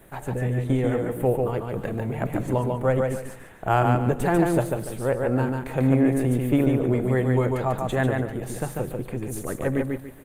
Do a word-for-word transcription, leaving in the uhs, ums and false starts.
Saturday here every fortnight, but then, then we have these long breaks. Um, the town suffers for it, and that community feeling that we've really worked hard to generate here suffers because it's like every